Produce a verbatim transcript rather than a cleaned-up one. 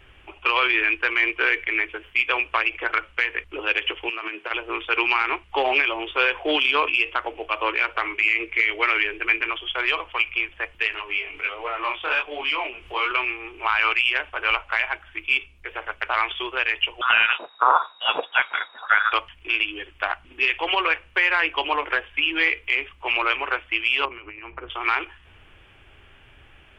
mostró evidentemente de que necesita un país que respete los derechos fundamentales de un ser humano, con el once de julio y esta convocatoria también que, bueno, evidentemente no sucedió, que fue el quince de noviembre. Bueno, el once de julio un pueblo en mayoría salió a las calles a exigir que se respetaran sus derechos humanos, libertad. De cómo lo espera y cómo lo recibe es como lo hemos recibido, en mi opinión personal,